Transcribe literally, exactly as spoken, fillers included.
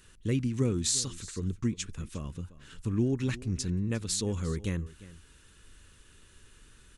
Lady Rose suffered from the breach with her father, for Lord Lackington never saw her again.